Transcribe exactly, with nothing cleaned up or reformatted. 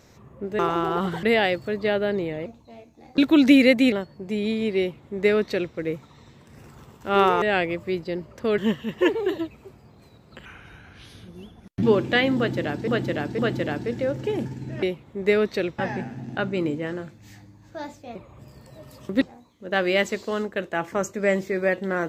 बड़े आए पर ज्यादा नहीं आए, बिल्कुल धीरे धीरे धीरे दे वो चल पड़े। आगे पिजन थोड़ा बहुत टाइम बच रहा पे बच रहा पे बच रहा पे ओके दे वो चल पाते, अभी नहीं जाना। बता भी ऐसे कौन करता फर्स्ट बेंच पे बैठना।